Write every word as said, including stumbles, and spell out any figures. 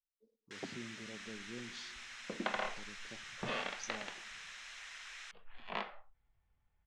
yahinduraga benshi bakareka ibyaha